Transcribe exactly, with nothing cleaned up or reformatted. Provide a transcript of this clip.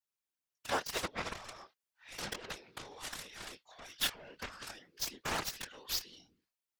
而且話欺凌都係喺葵涌嘅，係唔知巴士路線。